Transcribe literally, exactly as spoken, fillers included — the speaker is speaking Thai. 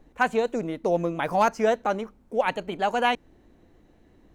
ถ้าเชื้ออยู่ในตัวมึงหมายความว่าเชื้อตอนนี้กูอาจจะติดแล้วก็ได้